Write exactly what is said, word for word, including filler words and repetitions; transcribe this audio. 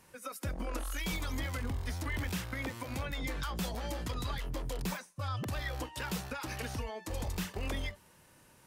As I step on the scene, I'm hearing hoopty screaming, fiending for money and alcohol, the life of a West Side player with cowards die in a strong ball. Only